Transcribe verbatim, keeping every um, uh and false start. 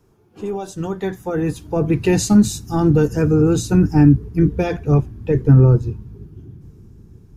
He was noted for his publications on the evolution and impact of technology.